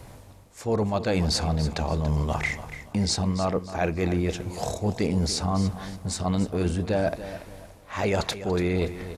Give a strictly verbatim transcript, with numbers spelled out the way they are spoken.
Formada insan imtihan olunurlar. İnsanlar fərq eləyir. Xud insan, insanın özü də həyat boyu